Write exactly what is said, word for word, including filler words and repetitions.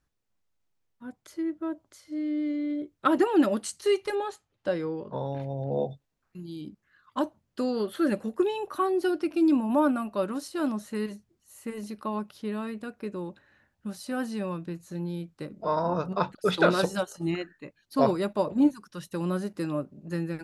バチバチ、あ、でもね、落ち着いてましたよ。ああ。に、あと、そうですね、国民感情的にも、まあ、なんかロシアのせい政治家は嫌いだけど、ロシア人は別にって、ああ、あ、そしたら、そ同じだしねって。そう、あ。やっぱ民族として同じっていうのは全然